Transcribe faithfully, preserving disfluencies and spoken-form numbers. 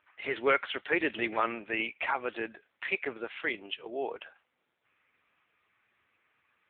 his works repeatedly won the coveted Pick of the Fringe award.